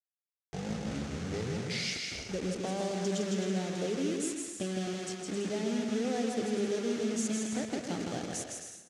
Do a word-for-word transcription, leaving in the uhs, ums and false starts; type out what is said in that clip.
that was all digitally nomad ladies, and we then realized that we were living in the same apartment complex.